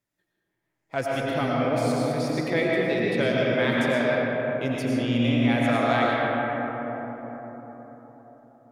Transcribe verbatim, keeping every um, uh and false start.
has become more sophisticated in turning matter into meaning as our language.